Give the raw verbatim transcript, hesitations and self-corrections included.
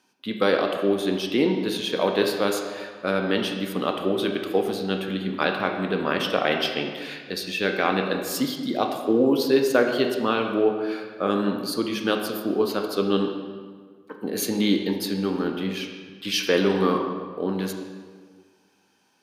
die bei Arthrose entstehen. Das ist ja auch das, was äh, Menschen, die von Arthrose betroffen sind, natürlich im Alltag mit am meisten einschränkt. Es ist ja gar nicht an sich die Arthrose, sage ich jetzt mal, wo ähm, so die Schmerzen verursacht, sondern es sind die Entzündungen, die, die Schwellungen und das